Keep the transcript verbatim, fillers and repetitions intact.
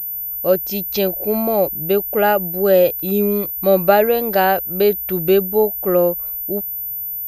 Otice kumo bekula bue iu mobaluenga betu beboklo.